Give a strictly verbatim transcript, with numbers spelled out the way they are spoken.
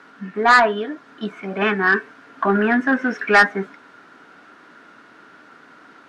Blair y Serena comienzan sus clases